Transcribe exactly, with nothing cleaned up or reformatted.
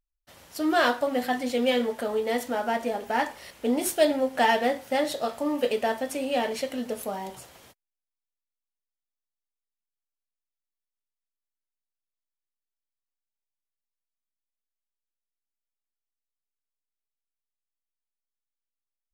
ثم أقوم بخلط جميع المكونات مع بعضها البعض. بالنسبة لمكعبات الثلج أقوم بإضافته على شكل دفعات.